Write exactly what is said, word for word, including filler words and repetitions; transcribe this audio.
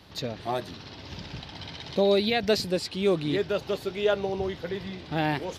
अच्छा हाँ जी। तो ये दस दस की होगी, ये दस दस की या नौ नौ की खड़ी जी। हाँ।